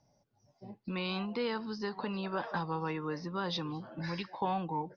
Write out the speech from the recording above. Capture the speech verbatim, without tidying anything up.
Mende yavuze ko niba aba bayobozi baje muri Congo